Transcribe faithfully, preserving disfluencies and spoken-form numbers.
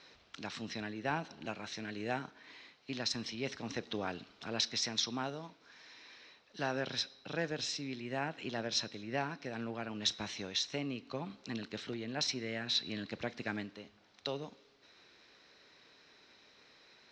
la funcionalidad, la racionalidad y la sencillez conceptual, a las que se han sumado la reversibilidad y la versatilidad que dan lugar a un espacio escénico en el que fluyen las ideas y en el que prácticamente todo